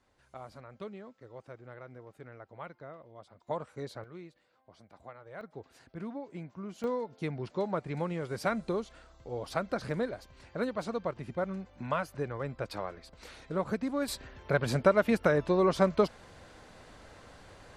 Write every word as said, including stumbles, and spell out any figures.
A San Antonio, que goza de una gran devoción en la comarca, o a San Jorge, San Luis o Santa Juana de Arco. Pero hubo incluso quien buscó matrimonios de santos o santas gemelas. El año pasado participaron más de noventa chavales. El objetivo es representar la fiesta de Todos los Santos